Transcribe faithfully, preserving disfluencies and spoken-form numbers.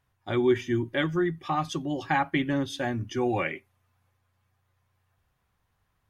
I wish you every possible happiness and joy.